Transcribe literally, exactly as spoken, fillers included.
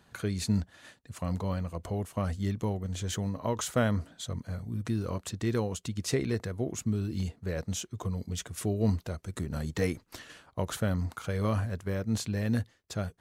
krisen. Det fremgår af en rapport fra hjælpeorganisationen Oxfam, som er udgivet op til dette års digitale Davos-møde i Verdens Økonomiske Forum, der begynder i dag. Oxfam kræver, at verdens lande tager